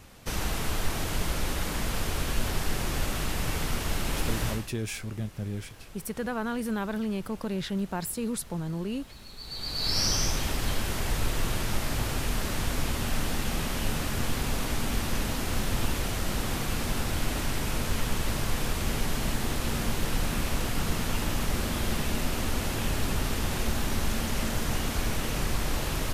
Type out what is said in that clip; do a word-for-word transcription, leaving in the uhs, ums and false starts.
Mali tiež urgentne riešiť. Vy ste teda v analýze navrhli niekoľko riešení, pár ste ich už spomenuli.